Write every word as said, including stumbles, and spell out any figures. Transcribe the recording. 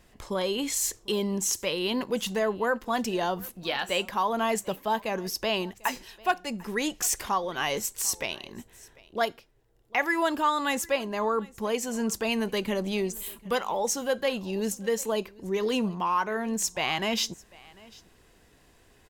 place in Spain, which there were plenty of. Yes. They colonized the fuck out of Spain. I, fuck, the Greeks colonized Spain. Like, everyone colonized Spain. There were places in Spain that they could have used, but also that they used this, like, really modern Spanish.